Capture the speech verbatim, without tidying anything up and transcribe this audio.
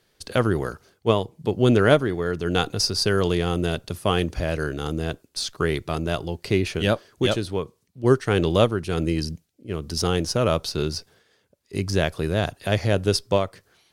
everywhere. Well, but when they're everywhere, they're not necessarily on that defined pattern, on that scrape, on that location, yep, which yep. is what we're trying to leverage on these, you know, design setups is exactly that. I had this buck